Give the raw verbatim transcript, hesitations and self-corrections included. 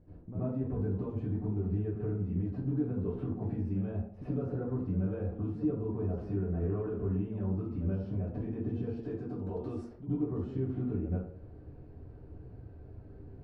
Madje po dërton që dikundër vijet perëndimit, duke vendosur kufizime, sipas raportimeve, Rusia bllokoi hapësirën ajrore për linja udhëtimesh nga tridhjetë e gjashtë shtete të botës, duke përfshirë fluturime.